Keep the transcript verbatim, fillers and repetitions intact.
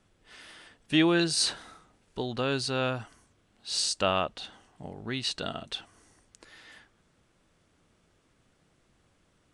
Viewers, Bulldozer, start or restart.